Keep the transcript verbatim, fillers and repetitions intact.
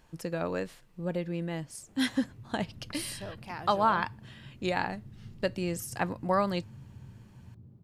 to go with what did we miss? Like so casual. A lot. Yeah. But these, I've, we're only